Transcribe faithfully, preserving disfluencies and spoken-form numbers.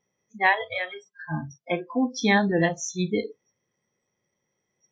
L'eau finale est restreinte, elle contient de l'acide